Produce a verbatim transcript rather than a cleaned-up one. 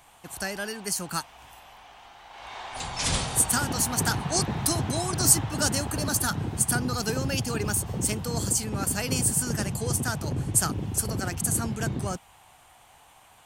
答えられるでしょうか。スタートしました。おっとゴールドシップが出遅れました。スタンドがどよめいております。先頭を走るのはサイレンス鈴鹿で好スタート。さあ外から北サンブラックは